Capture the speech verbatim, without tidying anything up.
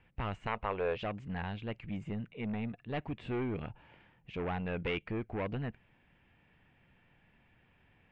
passant par le jardinage, la cuisine et même la couture. Joanne Baker, coordonnatrice